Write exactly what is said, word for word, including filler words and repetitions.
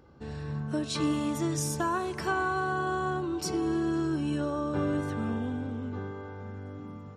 Oh Jesus, I come to your throne.